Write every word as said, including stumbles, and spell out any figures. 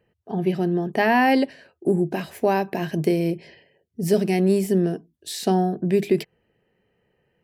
environnementales ou parfois par des organismes sans but lucratif.